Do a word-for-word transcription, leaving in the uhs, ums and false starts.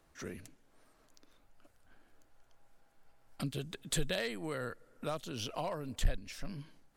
dream. And to, today we're, that is our intention